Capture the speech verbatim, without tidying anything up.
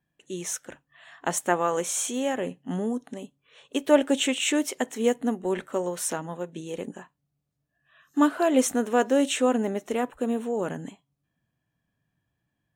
искр, оставалась серой, мутной и только чуть-чуть ответно булькала у самого берега. Махались над водой черными тряпками вороны.